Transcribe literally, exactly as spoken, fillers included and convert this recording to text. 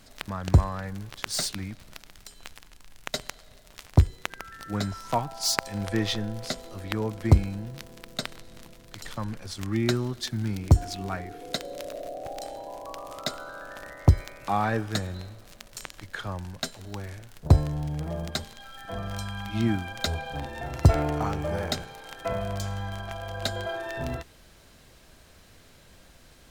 my mind to sleep. When thoughts and visions of your being become as real to me as life, I then become aware. You are there.